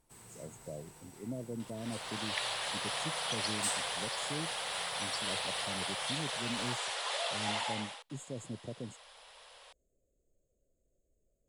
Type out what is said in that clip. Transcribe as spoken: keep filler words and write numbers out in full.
Aufbau. Und immer wenn da natürlich die Bezugsperson sich wechselt und vielleicht auch keine Routine drin ist, ähm, dann ist das eine potenzielle